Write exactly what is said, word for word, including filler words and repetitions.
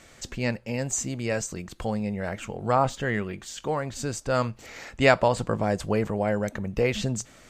S P N and C B S leagues, pulling in your actual roster, your league's scoring system. The app also provides waiver wire recommendations.